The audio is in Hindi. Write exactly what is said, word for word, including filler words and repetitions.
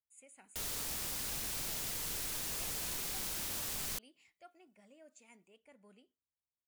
से सांसें बोली तो अपने गले और चैन देखकर बोली,